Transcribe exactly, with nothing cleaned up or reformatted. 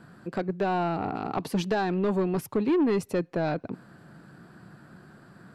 когда обсуждаем новую маскулинность, это там,